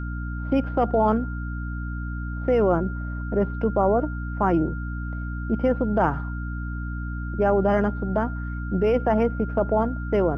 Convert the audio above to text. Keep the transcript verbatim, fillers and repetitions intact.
Six upon seven raise to power five. इथे सुद्धा या उदाहरणात सुद्धा बेस आहे सिक्स अपॉन सेवन,